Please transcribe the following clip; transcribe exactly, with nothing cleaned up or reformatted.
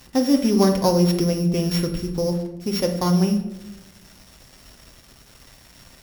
As if you weren't always doing things for people, he said fondly.